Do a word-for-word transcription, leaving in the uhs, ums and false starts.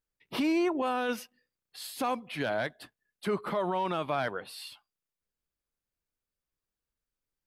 He was subject to coronavirus.